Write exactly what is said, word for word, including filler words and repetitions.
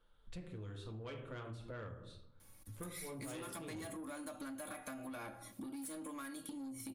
particular some white-crowned sparrows. The first one és una capella rural de planta rectangular, d'origen romànic i